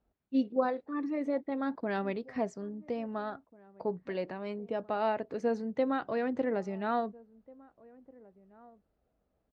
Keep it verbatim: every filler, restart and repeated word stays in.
Igual, parce, ese tema con América es un tema completamente aparte, o sea, es un tema obviamente relacionado,